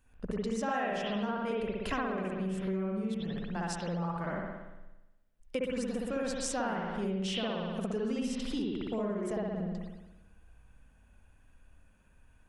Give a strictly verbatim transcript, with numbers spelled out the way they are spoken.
but the desire shall not make a coward of me for your amusement, Master Mocker. It was the first sign he had shown of the least heat or resentment.